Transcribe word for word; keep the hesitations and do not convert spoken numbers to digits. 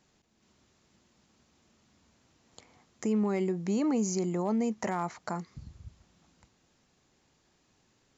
ты мой любимый зеленый травка